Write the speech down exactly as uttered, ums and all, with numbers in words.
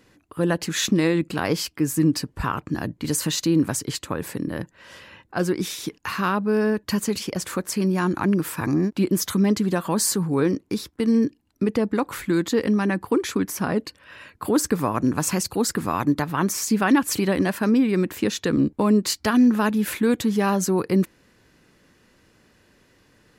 relativ schnell gleichgesinnte Partner, die das verstehen, was ich toll finde. Also ich habe tatsächlich erst vor zehn Jahren angefangen, die Instrumente wieder rauszuholen. Ich bin mit der Blockflöte in meiner Grundschulzeit groß geworden. Was heißt groß geworden? Da waren es die Weihnachtslieder in der Familie mit vier Stimmen. Und dann war die Flöte ja so in